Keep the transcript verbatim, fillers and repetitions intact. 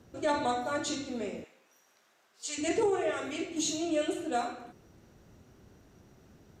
yapmaktan çekinmeyin. Şiddete uğrayan bir kişinin yanı sıra